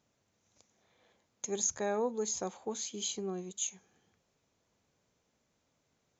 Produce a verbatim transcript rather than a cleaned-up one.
тверская область совхоз есиновичи